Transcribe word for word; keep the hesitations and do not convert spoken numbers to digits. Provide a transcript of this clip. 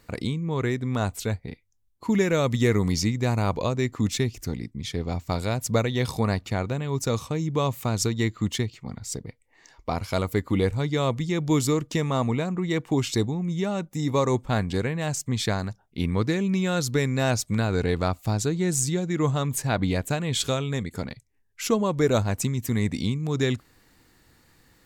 این مورد مطرحه. کولر آبی رومیزی در ابعاد کوچک تولید میشه و فقط برای خنک کردن اتاق‌هایی با فضای کوچک مناسبه. برخلاف کولرهای آبی بزرگ که معمولاً روی پشت بوم یا دیوار و پنجره نصب میشن، این مدل نیاز به نصب نداره و فضای زیادی رو هم طبیعتاً اشغال نمیکنه. شما به راحتی میتونید این مدل